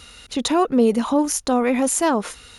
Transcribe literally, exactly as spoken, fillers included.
She told me the whole story herself.